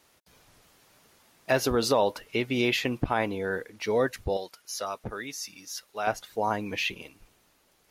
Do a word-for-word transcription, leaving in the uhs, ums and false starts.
As a result, aviation pioneer George Boldt saw Parisi's last flying machine.